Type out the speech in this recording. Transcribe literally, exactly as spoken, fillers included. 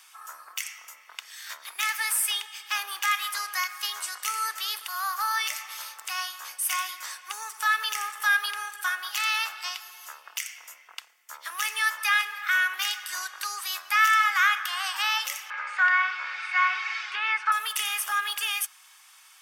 never seen anybody do the things you do before. They say, move for me, move for me, move for me, hey, hey. And when you're done, I'll make you do it all again. So they say, dance for me, dance for me, dance.